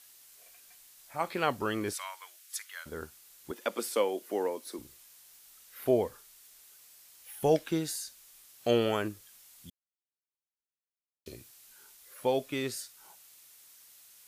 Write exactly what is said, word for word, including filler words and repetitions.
How can I bring this all together with episode four oh two? Four. Focus on you. Focus